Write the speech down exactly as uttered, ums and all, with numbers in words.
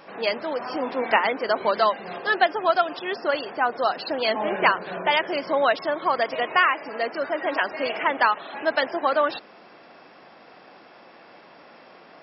年度庆祝感恩节的活动。那么本次活动之所以叫做盛宴分享，大家可以从我身后的这个大型的就餐现场可以看到，那么本次活动是